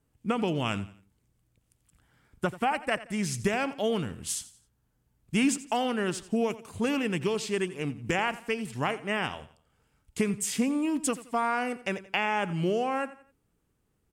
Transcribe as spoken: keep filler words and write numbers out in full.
Number one, the fact that these damn owners, these owners who are clearly negotiating in bad faith right now, continue to find and add more